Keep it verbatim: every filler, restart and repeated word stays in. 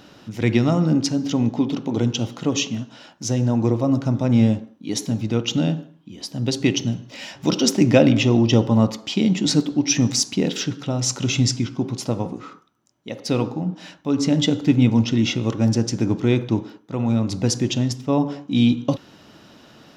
W Regionalnym Centrum Kultur Pogranicza w Krośnie zainaugurowano kampanię „Jestem widoczny, jestem bezpieczny”. W uroczystej gali wzięło udział ponad pięciuset uczniów z pierwszych klas krośnieńskich szkół podstawowych. Jak co roku, policjanci aktywnie włączyli się w organizację tego projektu, promując bezpieczeństwo i